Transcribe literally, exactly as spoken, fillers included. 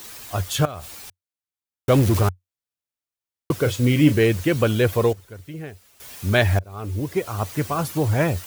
اچھا، کم دکان کشمیری بید کے بلے فروخت کرتی ہیں۔ میں حیران ہوں کہ آپ کے پاس وہ ہے۔